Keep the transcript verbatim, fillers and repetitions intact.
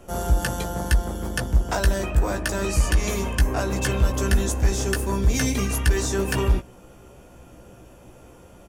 I like what I see. A little not only special for me, special for me.